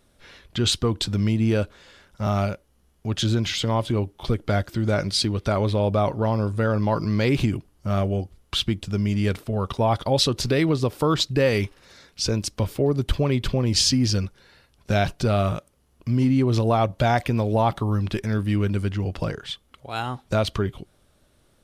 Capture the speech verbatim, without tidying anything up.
just spoke to the media, uh, which is interesting. I'll have to go click back through that and see what that was all about. Ron Rivera and Martin Mayhew uh, will speak to the media at four o'clock. Also, today was the first day since before the twenty twenty season that uh, media was allowed back in the locker room to interview individual players. Wow. That's pretty cool.